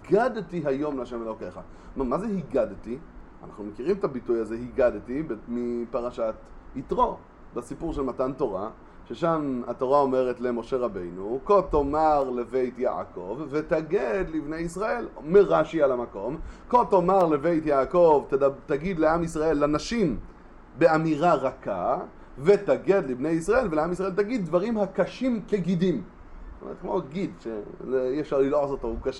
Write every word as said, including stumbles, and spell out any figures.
הגדתי היום להשם אלוקיך. מה זה הגדתי? אנחנו מכירים את הביטוי הזה, הגדתי, מפרשת יתרו, בסיפור של מתן תורה, ששם התורה אומרת למשה רבינו, כה תאמר לבית יעקב ותגד לבני ישראל, מרש"י על המקום, כה תאמר לבית יעקב, תגיד לעם ישראל, לנשים באמירה רכה, ותגד לבני ישראל, ולעם ישראל תגיד דברים הקשים כגידים. זאת אומרת, כמו גיד, שיש לי לא עושה אותו, הוא קשה.